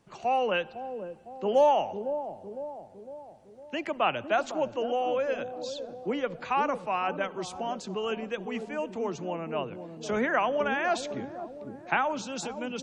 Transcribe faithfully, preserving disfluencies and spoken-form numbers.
call it the law. Think about it. That's what the law is. We have codified that responsibility that we feel towards one another. So here, I want to ask you, how is this administration